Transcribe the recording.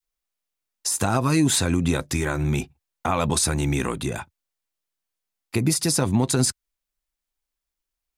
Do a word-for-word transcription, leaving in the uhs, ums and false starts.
Stávajú sa ľudia tyranmi, alebo sa nimi rodia? Keby ste sa v mocenskej